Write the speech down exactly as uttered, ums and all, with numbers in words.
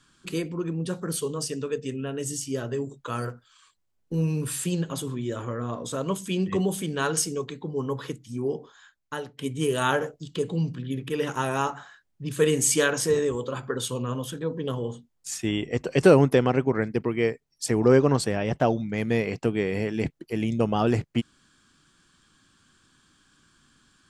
¿Qué? Porque muchas personas siento que tienen la necesidad de buscar un fin a sus vidas, ¿verdad? O sea, no fin Sí, como final, sino que como un objetivo al que llegar y que cumplir, que les haga diferenciarse de otras personas. No sé qué opinas vos. sí, esto, esto es un tema recurrente porque seguro que conoces, hay hasta un meme de esto que es el, esp- el indomable espíritu